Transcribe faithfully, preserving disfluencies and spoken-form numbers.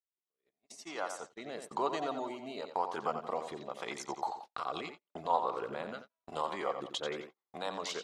Emisija sa trinaest godina mu i nije potreban profil na Facebooku, ali u nova vremena, novi običaji, ne može